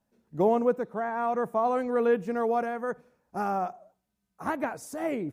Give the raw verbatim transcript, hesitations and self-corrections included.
going with the crowd or following religion or whatever. Uh, I got saved